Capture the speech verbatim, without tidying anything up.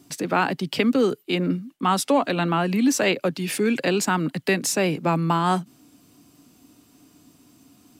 det var, at de kæmpede en meget stor eller en meget lille sag, og de følte alle sammen, at den sag var meget